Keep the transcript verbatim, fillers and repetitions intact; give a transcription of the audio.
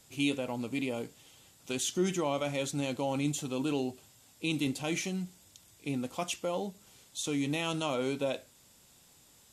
hear that on the video. The screwdriver has now gone into the little indentation in the clutch bell, so you now know that